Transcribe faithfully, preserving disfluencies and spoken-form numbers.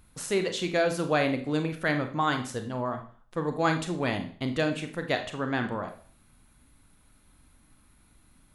See that she goes away in a gloomy frame of mind, said Nora, for we're going to win, and don't you forget to remember it.